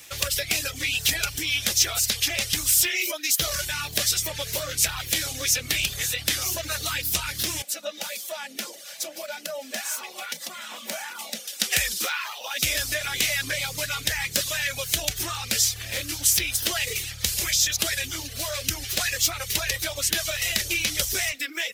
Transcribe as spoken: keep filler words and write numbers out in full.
Where's the enemy? Can I be just? Can't you see? From these third eye verses from a bird's eye view. Is it me? Is it you? From the life I grew to the life I knew. To what I know now, I crown bow and bow. I am that I am, may I when I'm back the land with full promise and new seeds planted. Wishes great, a new world, new planet. Try to play it, there was never any abandonment.